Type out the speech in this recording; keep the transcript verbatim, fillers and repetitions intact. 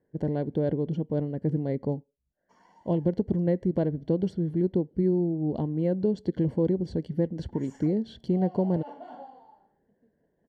καταλάβει το έργο τους από έναν ακαδημαϊκό. Ο Αλμπέρτο Προυνέτη, παρεμπιπτόντως του βιβλίου του οποίου αμίαντος κυκλοφορεί από τις ακυβέρνητες πολιτείες και είναι ακόμα ένα